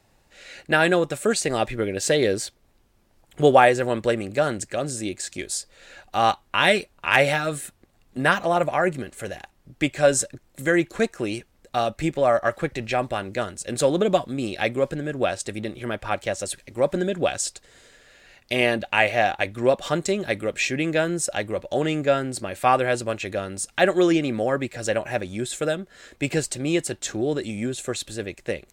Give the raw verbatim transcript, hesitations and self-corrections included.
Now, I know what the first thing a lot of people are going to say is, well, why is everyone blaming guns? Guns is the excuse. Uh, I I have not a lot of argument for that, because very quickly, uh, people are, are quick to jump on guns. And so a little bit about me. I grew up in the Midwest. If you didn't hear my podcast last week, I grew up in the Midwest. And I ha- I grew up hunting, I grew up shooting guns, I grew up owning guns, my father has a bunch of guns. I don't really anymore because I don't have a use for them, because to me it's a tool that you use for a specific thing.